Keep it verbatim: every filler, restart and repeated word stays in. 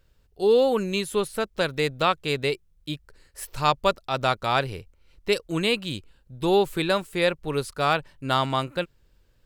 ओह् उन्नी सौ सत्तर दे द्हाके दे इक स्थापत अदाकार हे ते उ'नें गी दो फिल्मफेयर पुरस्कार नामांकन